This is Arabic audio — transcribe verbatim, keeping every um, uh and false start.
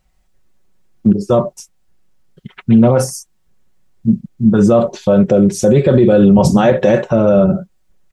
بالظبط. انما الس- بالظبط، فانت السبيكه بيبقى المصنعيه بتاعتها